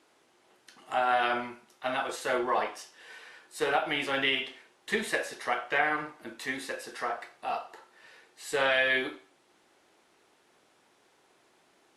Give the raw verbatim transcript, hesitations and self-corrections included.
um, and that was so right. So that means I need two sets of track down and two sets of track up. So